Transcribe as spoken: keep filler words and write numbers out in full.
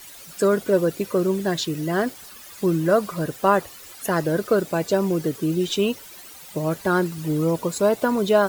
चड प्रगती करूंक नाशिल्ल्यान फुडलो घरपाठ सादर करपाच्या मुदती विशीं पोटांत गुळो कसो येता म्हज्या.